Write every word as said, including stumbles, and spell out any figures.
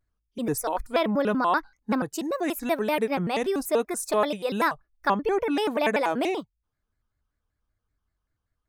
இந்த சாஃப்ட்வேர் மூலமா நம்ம சின்ன வயசுல விளையாடுற மேரியோ சர்க்கஸ் ஜாலி எல்லாம் கம்ப்யூட்டர்லயே விளையாடலாமே.